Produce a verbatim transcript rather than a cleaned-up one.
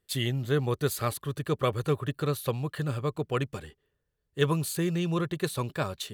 ଚୀନରେ ମୋତେ ସାଂସ୍କୃତିକ ପ୍ରଭେଦଗୁଡ଼ିକର ସମ୍ମୁଖୀନ ହେବାକୁ ପଡ଼ିପାରେ ଏବଂ ସେ ନେଇ ମୋର ଟିକେ ଶଙ୍କା ଅଛି।